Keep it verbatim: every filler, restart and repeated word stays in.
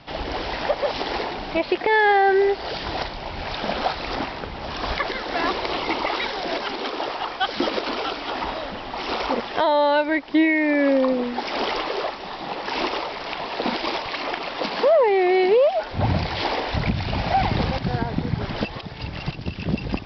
Here she comes. Oh, we're cute.